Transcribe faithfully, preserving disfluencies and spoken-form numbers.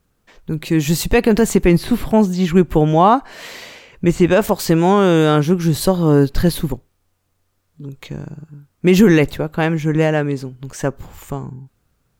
Donc euh, je suis pas comme toi, c'est pas une souffrance d'y jouer pour moi, mais c'est pas forcément euh, un jeu que je sors euh, très souvent. Donc, euh... mais je l'ai, tu vois, quand même, je l'ai à la maison. Donc ça, enfin,